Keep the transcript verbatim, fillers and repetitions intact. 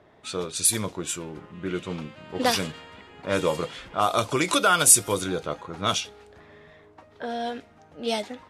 sa, sa svima koji su bili u tom okruženju? Da. E, dobro. A, a koliko dana se pozdravlja tako, znaš? Um, jedan.